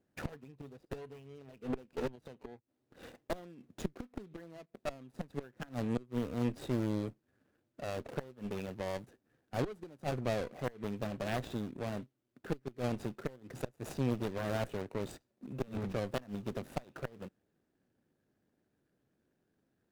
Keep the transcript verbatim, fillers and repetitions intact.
charging through this building, like, and, like it was so cool. Um, to quickly bring up, um, since we're kind of moving into uh, Kraven being involved, I was going to talk about Harry being Venom, but I actually want to quickly go into Kraven, because that's the scene you get right after, of course, getting control of Venom, you get to fight Kraven.